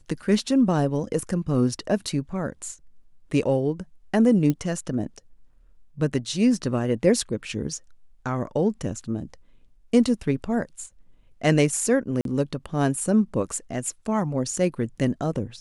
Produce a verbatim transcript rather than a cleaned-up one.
The Christian Bible is composed of two parts, the Old and the New Testament. But the Jews divided their scriptures, our Old Testament, into three parts, and they certainly looked upon some books as far more sacred than others.